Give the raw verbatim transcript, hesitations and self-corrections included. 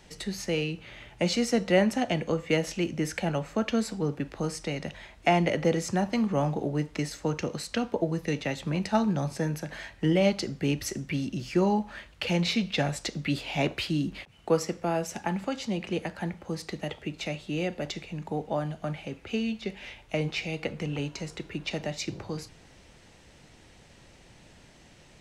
to say. She's a dancer, and obviously these kind of photos will be posted, and there is nothing wrong with this photo. Stop with your judgmental nonsense. Let babes be yo. Can she just be happy? Gossipers, unfortunately I can't post that picture here, but you can go on on her page and check the latest picture that she posted.